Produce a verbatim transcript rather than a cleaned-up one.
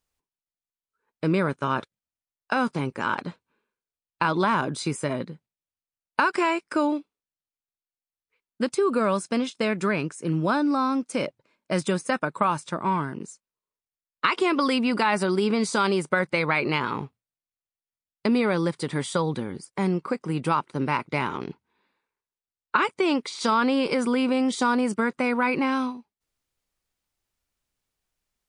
Amira thought, "Oh, thank God." Out loud, she said, "Okay, cool." The two girls finished their drinks in one long tip as Josefa crossed her arms. "I can't believe you guys are leaving Shawnee's birthday right now." Amira lifted her shoulders and quickly dropped them back down. "I think Shawnee is leaving Shawnee's birthday right now."